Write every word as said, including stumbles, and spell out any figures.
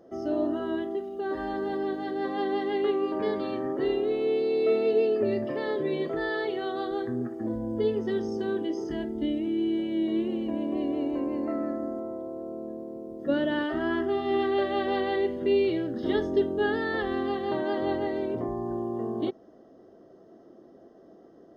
So hard to find anything you can rely on. Things are so deceptive, but I feel justified.